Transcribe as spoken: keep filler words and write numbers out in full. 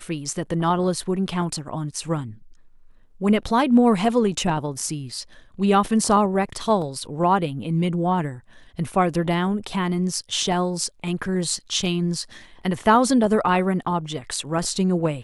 freeze that the Nautilus would encounter on its run. When it plied more heavily traveled seas, we often saw wrecked hulls rotting in mid-water, and farther down, cannons, shells, anchors, chains, and a thousand other iron objects rusting away.